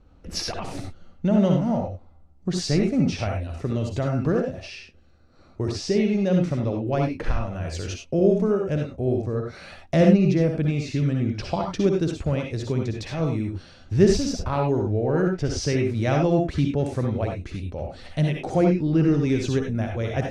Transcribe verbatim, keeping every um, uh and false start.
stuff. No, no, no. We're saving China from those darn British. We're saving them from the white colonizers over and over. Any Japanese human you talk to at this point is going to tell you, this is our war to save yellow people from white people. And it quite literally is written that way. I